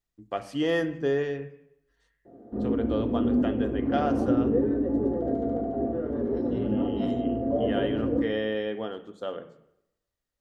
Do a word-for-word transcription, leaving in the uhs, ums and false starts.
impacientes, sobre todo cuando están desde casa. Y, y hay unos que, bueno, tú sabes,